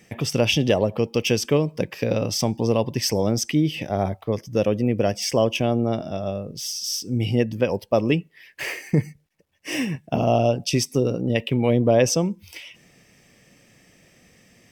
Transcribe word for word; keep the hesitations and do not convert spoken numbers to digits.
ako strašne ďaleko to Česko, tak som pozeral po tých slovenských a ako teda rodiny Bratislavčan mi hneď dve odpadli. A čisto nejakým môjim biasom.